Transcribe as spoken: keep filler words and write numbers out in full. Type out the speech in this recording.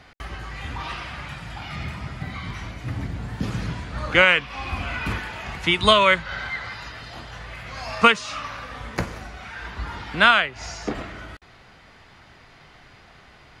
Good. Feet lower. Push. Nice.